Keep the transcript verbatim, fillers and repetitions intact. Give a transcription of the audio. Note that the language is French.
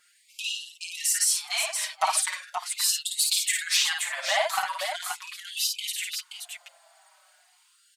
est assassiné parce que, parce que ce qui tue le chien tue le maître, donc il est aussi